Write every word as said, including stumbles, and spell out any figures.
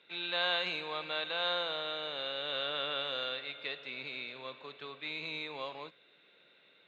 الله وملائكته وكتبه ورسله